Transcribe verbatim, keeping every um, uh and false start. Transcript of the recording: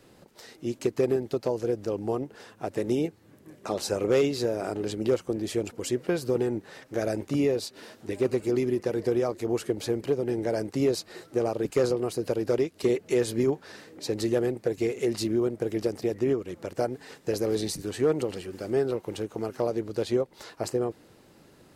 i que tenen tot el dret del món a tenir els serveis en les millors condicions possibles, donen garanties d'aquest equilibri territorial que busquem sempre, donen garanties de la riquesa del nostre territori, que és viu senzillament perquè ells hi viuen, perquè ells han triat de viure. I per tant, des de les institucions, els ajuntaments, el Consell Comarcal, la Diputació, estem